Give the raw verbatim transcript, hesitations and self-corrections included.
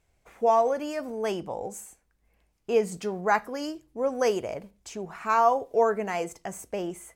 quality of labels is directly related to how organized a space